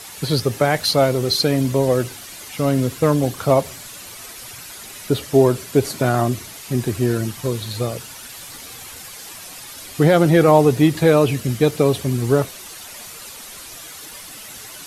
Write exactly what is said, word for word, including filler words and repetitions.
This is the back side of the same board, showing the thermal cup. This board fits down into here and closes up. We haven't hit all the details. You can get those from the ref